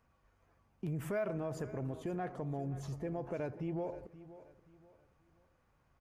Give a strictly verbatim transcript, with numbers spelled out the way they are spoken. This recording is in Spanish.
Inferno se promociona como un sistema operativo